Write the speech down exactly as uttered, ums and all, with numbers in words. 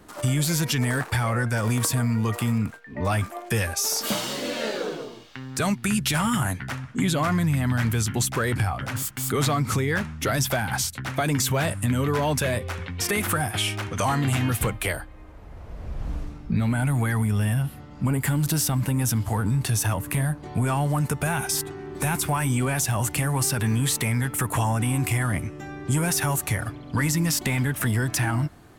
He uses a generic powder that leaves him looking like this. Don't be John. Use Arm and Hammer Invisible Spray Powder. Goes on clear, dries fast, fighting sweat and odor all day. Stay fresh with Arm and Hammer Foot Care. No matter where we live, when it comes to something as important as healthcare, we all want the best. That's why U S Healthcare will set a new standard for quality and caring. U S Healthcare, raising a standard for your town